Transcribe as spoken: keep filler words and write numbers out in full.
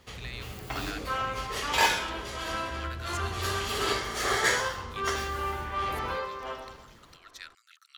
ചേർന്ന് നിൽക്കുന്ന